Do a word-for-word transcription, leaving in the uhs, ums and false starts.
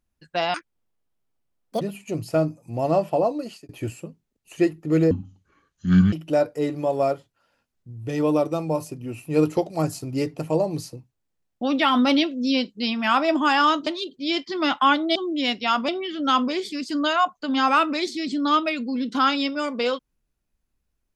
Bizde. Mesut'cum sen manav falan mı işletiyorsun? Sürekli böyle Yeni ekler, elmalar, meyvelerden bahsediyorsun. Ya da çok mu açsın? Diyette falan mısın? Hocam ben hep diyetteyim ya. Benim hayatın ilk diyetimi annem diyet ya. Benim yüzümden beş yaşında yaptım ya. Ben beş yaşından beri gluten yemiyorum. Beyaz